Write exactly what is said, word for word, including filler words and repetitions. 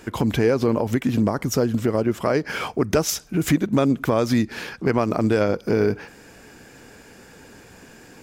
kommt her, sondern auch wirklich ein Markenzeichen für Radio Frei. Und das findet man quasi, wenn man an der äh,